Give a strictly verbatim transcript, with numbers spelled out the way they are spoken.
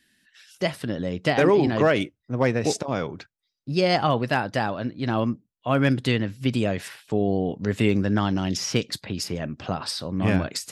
Definitely. De- They're all you know, great the way they're well, styled. Yeah. Oh, without a doubt. And, you know, I'm, I remember doing a video for reviewing the nine ninety-six P C M Plus on Nineworks